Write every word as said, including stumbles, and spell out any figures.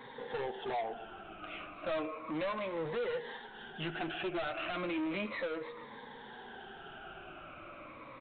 full flow. So knowing this, you can figure out how many liters